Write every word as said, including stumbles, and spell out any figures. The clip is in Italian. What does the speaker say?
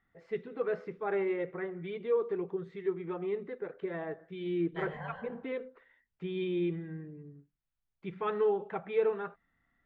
Se tu dovessi fare Prime Video, te lo consiglio vivamente perché ti Eh? praticamente ti, mh, ti fanno capire una